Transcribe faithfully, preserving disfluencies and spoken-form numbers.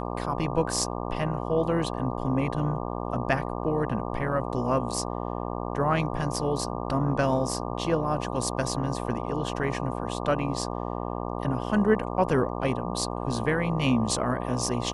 copybooks, pen holders and pomatum, a backboard and a pair of gloves, drawing pencils, dumbbells, geological specimens for the illustration of her studies, and a hundred other items whose very names are as they